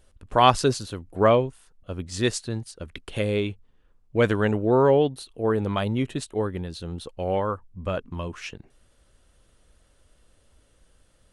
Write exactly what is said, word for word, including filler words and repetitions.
The processes of growth, of existence, of decay, whether in worlds or in the minutest organisms, are but motion.